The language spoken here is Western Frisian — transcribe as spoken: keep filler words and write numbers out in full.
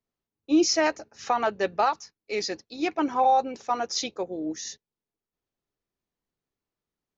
Ynset fan it debat is it iepenhâlden fan it sikehûs.